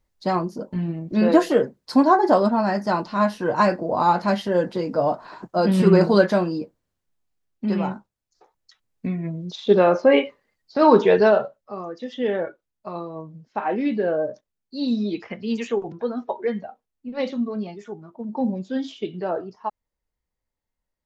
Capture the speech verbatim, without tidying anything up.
这样子。嗯嗯，就是从他的角度上来讲，他是爱国啊，他是这个呃去维护了正义，嗯、对吧？嗯，是的，所以所以我觉得呃就是呃法律的意义肯定就是我们不能否认的，因为这么多年就是我们共共同遵循的一套